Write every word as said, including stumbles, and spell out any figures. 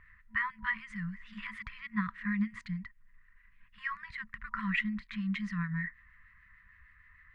Bound by his oath, he hesitated not for an instant. He only took the precaution to change his armor.